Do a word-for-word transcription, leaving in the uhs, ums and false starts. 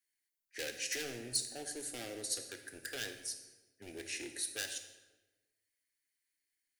Judge Jones also filed a separate concurrence in which she expressed